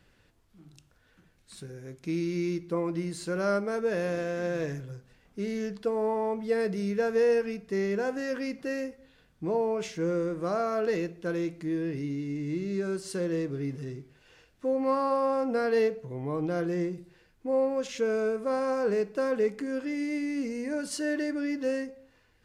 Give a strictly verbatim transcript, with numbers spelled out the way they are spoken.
Ceux qui t'ont dit cela, ma belle, ils t'ont bien dit la vérité, la vérité. Mon cheval est à l'écurie, c'est les bridés. Pour m'en aller, pour m'en aller, mon cheval est à l'écurie, c'est les bridés.